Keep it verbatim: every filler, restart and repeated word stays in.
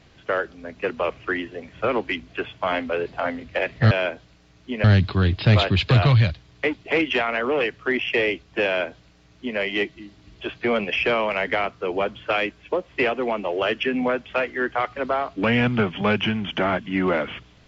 starting to get above freezing, so it'll be just fine by the time you get here. Uh, you know, all right, great. Thanks, but, Bruce. But uh, go ahead. Hey, hey, John, I really appreciate uh, you know you, you just doing the show, and I got the websites. What's the other one? The Legend website you were talking about? land of legends dot U S.